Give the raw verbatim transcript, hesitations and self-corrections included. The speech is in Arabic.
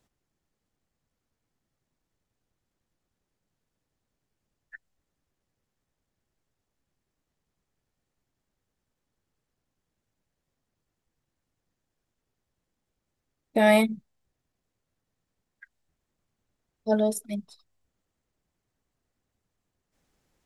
تمام. خلاص ماشي.